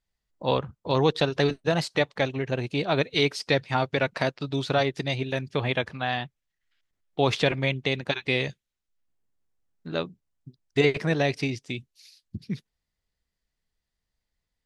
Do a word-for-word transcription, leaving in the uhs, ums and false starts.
और और वो चलता भी था ना स्टेप कैलकुलेट करके कि अगर एक स्टेप यहाँ पे रखा है तो दूसरा इतने ही लेंथ पे वहीं रखना है, पोस्चर मेंटेन करके। मतलब देखने लायक चीज थी।